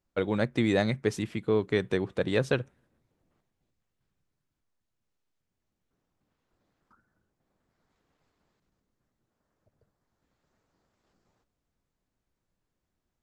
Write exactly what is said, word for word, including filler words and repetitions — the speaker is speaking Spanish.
¿Alguna actividad en específico que te gustaría hacer?